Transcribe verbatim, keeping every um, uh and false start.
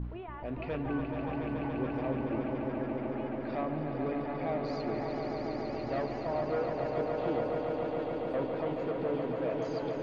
and can be without thee. Come with parsley, thou Father of the poor, thou Comforter the best.